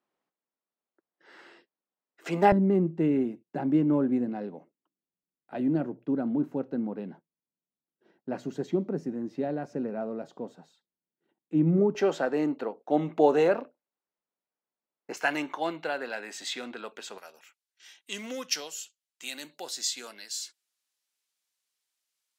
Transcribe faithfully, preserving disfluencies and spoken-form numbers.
Finalmente, también no olviden algo. Hay una ruptura muy fuerte en Morena. La sucesión presidencial ha acelerado las cosas. Y muchos adentro, con poder, están en contra de la decisión de López Obrador. Y muchos tienen posiciones